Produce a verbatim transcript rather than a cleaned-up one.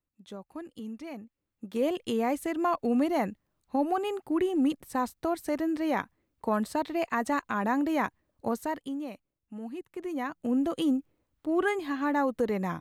ᱡᱚᱠᱷᱚᱱ ᱤᱧᱨᱮᱱ ᱜᱮᱞ ᱮᱭᱟᱭ ᱥᱮᱨᱢᱟ ᱩᱢᱮᱨᱟᱱ ᱦᱚᱢᱚᱱᱤᱱ ᱠᱩᱲᱤ ᱢᱤᱫ ᱥᱟᱥᱛᱚᱨ ᱥᱮᱨᱮᱧ ᱨᱮᱭᱟᱜ ᱠᱚᱱᱥᱟᱨᱴ ᱨᱮ ᱟᱡᱟᱜ ᱟᱲᱟᱝ ᱨᱮᱭᱟᱜ ᱚᱥᱟᱨ ᱤᱧᱮ ᱢᱩᱦᱤᱛ ᱠᱤᱫᱤᱧᱟ ᱩᱱᱫᱚ ᱤᱧ ᱯᱩᱨᱟᱹᱧ ᱦᱟᱦᱟᱲᱟ ᱩᱛᱟᱹᱨ ᱮᱱᱟ ᱾